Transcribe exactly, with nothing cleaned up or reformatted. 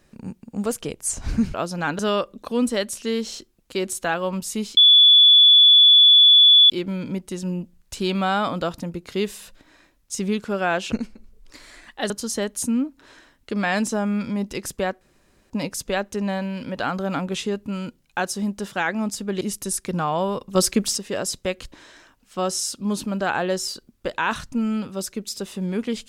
um was geht's? Auseinander. Also grundsätzlich geht es darum, sich eben mit diesem Thema und auch dem Begriff Zivilcourage also zu setzen, gemeinsam mit Experten, Expertinnen, mit anderen Engagierten also hinterfragen und zu überlegen, ist das genau, was gibt es da für Aspekte, was muss man da alles beachten, was gibt es da für Möglichkeiten.